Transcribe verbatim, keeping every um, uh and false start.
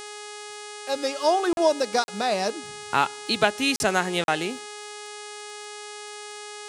And the only one that got mad, a iba tí sa nahnevali,